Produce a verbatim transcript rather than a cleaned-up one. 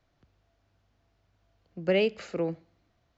брейк фру